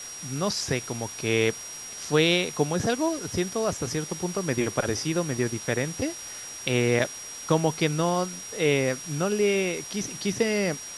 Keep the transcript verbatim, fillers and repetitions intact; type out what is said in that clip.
no sé, como que fue, como es algo, siento hasta cierto punto medio parecido, medio diferente, eh, como que no, eh, no le quise, quise